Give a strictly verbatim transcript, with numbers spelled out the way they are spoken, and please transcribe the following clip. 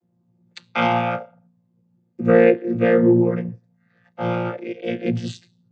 Uh, very, very rewarding. Uh, it, it just